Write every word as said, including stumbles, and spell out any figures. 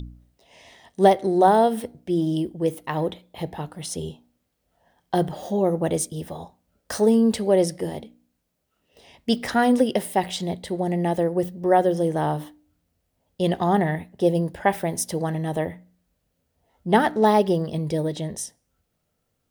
Let love be without hypocrisy. Abhor what is evil. Cling to what is good. Be kindly affectionate to one another with brotherly love, in honor giving preference to one another, not lagging in diligence,